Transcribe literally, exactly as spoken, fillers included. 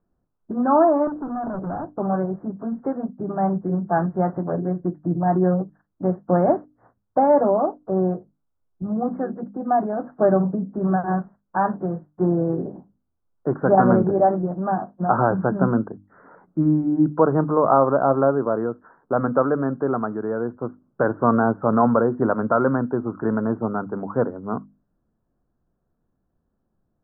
No es una regla, como de si fuiste víctima en tu infancia, te vuelves victimario después, pero eh, muchos victimarios fueron víctimas antes de, de Exactamente. agredir a alguien más, ¿no? Ajá, Ujú. exactamente. Y, por ejemplo, habla, habla de varios, lamentablemente la mayoría de estas personas son hombres y lamentablemente sus crímenes son ante mujeres, ¿no?